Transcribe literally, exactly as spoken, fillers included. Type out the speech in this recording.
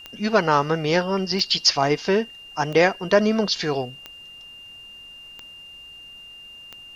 Übernahme mehren sich die Zweifel an der Unternehmensführung.